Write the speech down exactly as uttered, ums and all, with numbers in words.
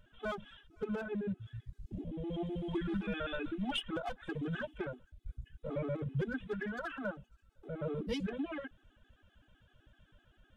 والمشكله اكثر من هكا بالنسبه لنا احنا